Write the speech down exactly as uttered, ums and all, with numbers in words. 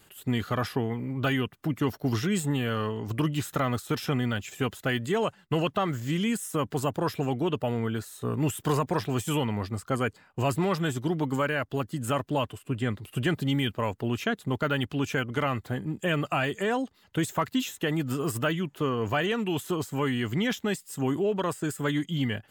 и хорошо дает путевку в жизни. В других странах совершенно иначе все обстоит дело. Но вот там ввели с позапрошлого года, по-моему, или с, ну, с позапрошлого сезона, можно сказать, возможность, грубо говоря, платить зарплату студентам. Студенты не имеют права получать, но когда они получают грант эн ай эл, то есть фактически они сдают в аренду свою внешность, свой образ и свое имя.